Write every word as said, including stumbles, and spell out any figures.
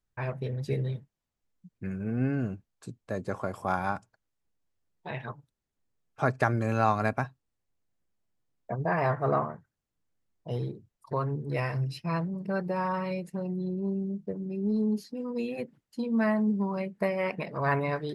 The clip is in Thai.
ใช่ครับพี่มันชื่อนี้อืมแต่จะขวายคว้าใช่ครับพอจำเนื้อร้องได้ปะจำได้ครับเขาลองไอ้คนอย่างฉันก็ได้เท่านี้จะมีชีวิตที่มันห่วยแตกเนี่ยประมาณเนี้ยครับพี่